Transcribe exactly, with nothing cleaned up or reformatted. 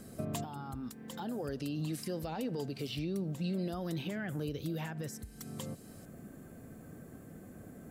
um, unworthy. You feel valuable because you, you know inherently that you have this